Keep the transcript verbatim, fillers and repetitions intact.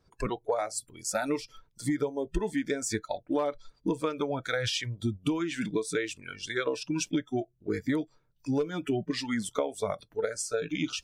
que parou quase dois anos devido a uma providência cautelar, levando a um acréscimo de dois vírgula seis milhões de euros, como explicou o edil, que lamentou o prejuízo causado por essa irresponsabilidade.